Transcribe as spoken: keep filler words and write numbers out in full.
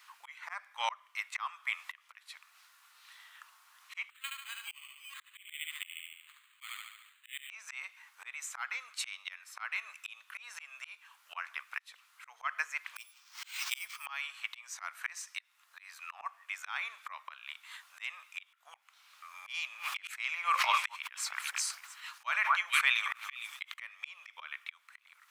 we have got a jump in temperature. Heat is a very sudden change and sudden increase in the wall temperature. So what does it mean? If my heating surface is not designed properly, then it could mean a failure of the heater surface. Boiler tube failure, it can mean the boiler tube failure.